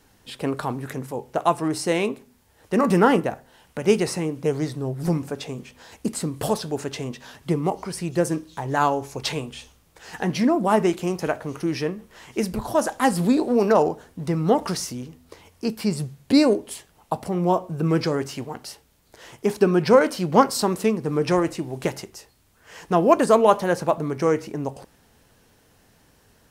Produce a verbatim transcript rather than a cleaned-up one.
You can come, you can vote. The other is saying, they're not denying that, but they're just saying there is no room for change. It's impossible for change. Democracy doesn't allow for change. And do you know why they came to that conclusion? It's because, as we all know, democracy, it is built upon what the majority want. If the majority wants something, the majority will get it. Now, what does Allah tell us about the majority in the Quran?